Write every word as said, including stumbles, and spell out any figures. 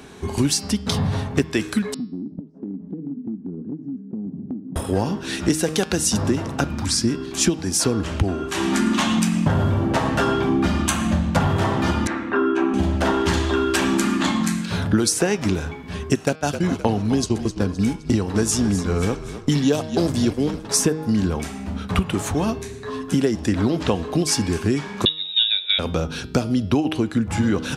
rustique était cultivée proie et sa capacité à pousser sur des sols pauvres. Le seigle est apparu en Mésopotamie et en Asie mineure il y a environ sept mille ans. Toutefois, il a été longtemps considéré comme une herbe parmi d'autres cultures,